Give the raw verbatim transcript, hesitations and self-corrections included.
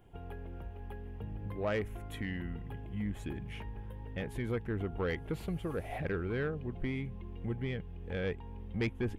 life to usage, and it seems like there's a break. Just some sort of header there would be would be uh, make this